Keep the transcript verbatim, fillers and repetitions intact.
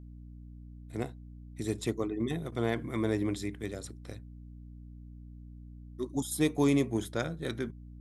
है ना? किसी अच्छे कॉलेज में अपना मैनेजमेंट सीट पे जा सकता है। तो उससे कोई नहीं पूछता, या तो